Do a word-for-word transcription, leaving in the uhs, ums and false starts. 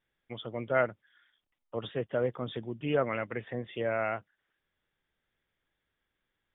vamos a contar por sexta vez consecutiva con la presencia